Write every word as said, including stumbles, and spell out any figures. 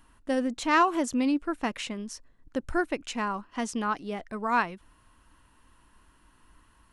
Though the Tao has many perfections, the perfect Tao has not yet arrived.